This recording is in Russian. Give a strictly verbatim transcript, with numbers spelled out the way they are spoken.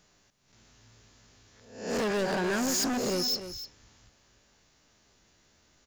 тв каналы смотреть